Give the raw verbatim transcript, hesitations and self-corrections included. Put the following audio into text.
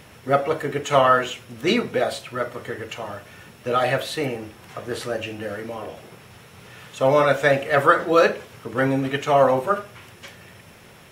replica guitars, the best replica guitar that I have seen of this legendary model. So I want to thank Everett Wood for bringing the guitar over.